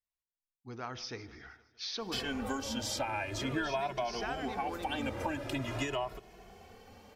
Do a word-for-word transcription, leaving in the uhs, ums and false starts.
with our Savior. So versus size. You hear a lot about, oh, how fine a print can you get off